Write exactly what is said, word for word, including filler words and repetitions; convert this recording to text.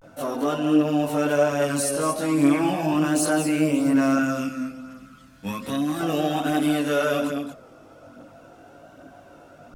فضلوا فلا يستطيعون سبيلا وقالوا أئذا